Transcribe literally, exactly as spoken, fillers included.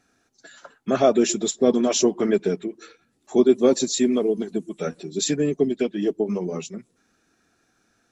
Нагадую, що до складу нашого комітету входить двадцять сім народних депутатів. Засідання комітету є повноважним.